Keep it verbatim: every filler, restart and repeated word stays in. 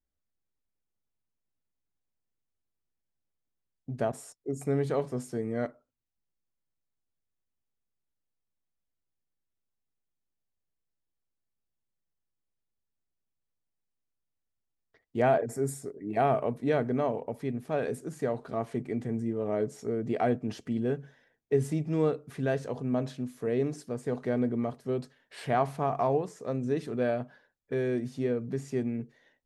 Das ist nämlich auch das Ding, ja. Ja, es ist ja, ob ja, genau, auf jeden Fall. Es ist ja auch grafikintensiver als, äh, die alten Spiele. Es sieht nur vielleicht auch in manchen Frames, was ja auch gerne gemacht wird, schärfer aus an sich oder, äh, hier 'n bisschen